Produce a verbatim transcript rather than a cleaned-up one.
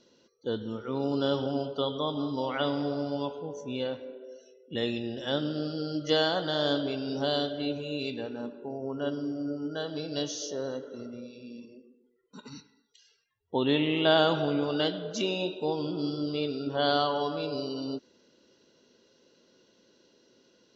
تدعونه تضرعا وخفية لئن أنجانا من هذه لنكونن من الشاكرين قل الله ينجيكم منها ومن